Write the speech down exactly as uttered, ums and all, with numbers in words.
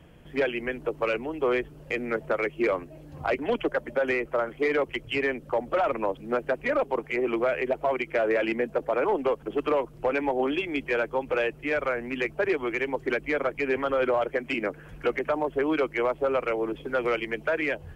y alimentos para el mundo es en nuestra región. Hay muchos capitales extranjeros que quieren comprarnos nuestras tierras porque es el lugar, es la fábrica de alimentos para el mundo. Nosotros ponemos un límite a la compra de tierra en mil hectáreas porque queremos que la tierra quede en manos de los argentinos. Lo que estamos seguros que va a ser la revolución agroalimentaria